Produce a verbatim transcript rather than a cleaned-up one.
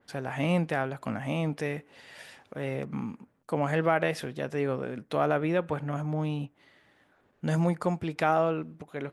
O sea, la gente, hablas con la gente. eh, Como es el bar, eso, ya te digo, de toda la vida, pues no es muy, no es muy complicado el- porque los